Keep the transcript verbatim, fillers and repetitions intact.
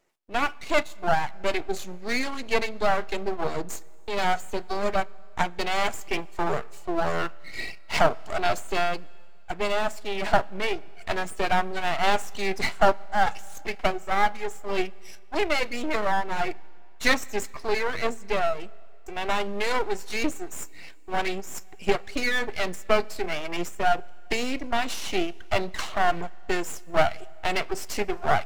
not pitch black, but it was really getting dark in the woods. You know, I said, Lord, I, I've been asking for for help. And I said, I've been asking you to help me. And I said, I'm going to ask you to help us, because obviously we may be here all night just as clear as day. And I knew it was Jesus when he, he appeared and spoke to me. And he said, feed my sheep and come this way. And it was to the right.